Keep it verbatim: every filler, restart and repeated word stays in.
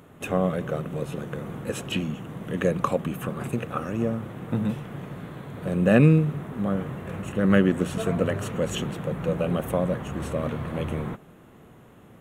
Guitar I got was like a S G, again copy from I think Aria. Mm-hmm. And then my maybe this is in the next questions, but uh, then my father actually started making